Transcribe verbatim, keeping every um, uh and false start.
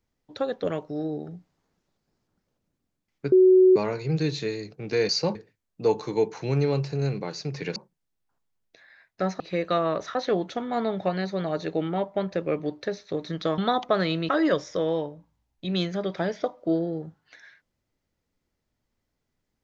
못하겠더라고. 말하기 힘들지. 근데 했어? 너 그거 부모님한테는 말씀드렸어? 나 사- 걔가 사실 오천만 원 관해서는 아직 엄마 아빠한테 말 못했어. 진짜 엄마 아빠는 이미 사위였어. 이미 인사도 다 했었고.